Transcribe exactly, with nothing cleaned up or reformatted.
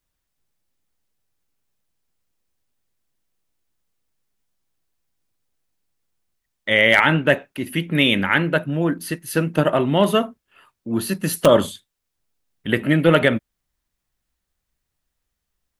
آه عندك في اتنين، عندك مول سيتي سنتر الماظة وسيتي ستارز. الاتنين دول جنب.